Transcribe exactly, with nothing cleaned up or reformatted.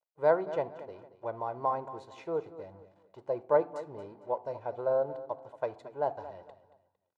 Very gently, when my mind was assured again, did they break to me what they had learned of the fate of Leatherhead.